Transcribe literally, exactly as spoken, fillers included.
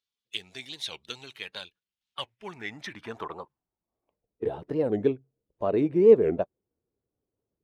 എന്തെങ്കിലും ശബ്ദങ്ങൾ കേട്ടാൽ അപ്പോൾ നെഞ്ചിടിക്കാൻ തുടങ്ങും. രാത്രിയാണെങ്കിൽ പറയുകയേ വേണ്ട.